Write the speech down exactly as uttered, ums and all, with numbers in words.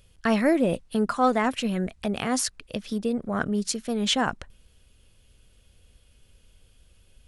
I heard it and called after him and asked if he didn't want me to finish up.